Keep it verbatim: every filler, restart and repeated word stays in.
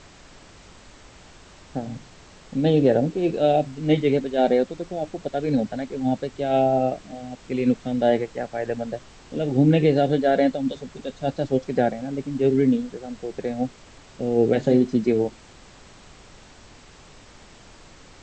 हाँ, मैं ये कह रहा हूँ कि आप नई जगह पे जा रहे हो तो देखो आपको पता भी नहीं होता ना कि वहाँ पे क्या अ, आपके लिए नुकसानदायक है, क्या फायदेमंद है। मतलब घूमने के हिसाब से जा रहे हैं तो हम तो सब कुछ अच्छा अच्छा सोच के जा रहे हैं ना, लेकिन जरूरी नहीं है जैसा हम सोच रहे हो तो वैसा ही चीजें हो।